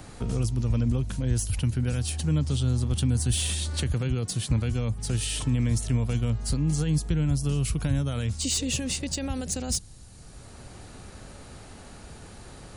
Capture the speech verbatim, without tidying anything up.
rozbudowany blog, no jest w czym wybierać. Liczymy na to, że zobaczymy coś ciekawego, coś nowego, coś nie mainstreamowego, co zainspiruje nas do szukania dalej. W dzisiejszym świecie mamy coraz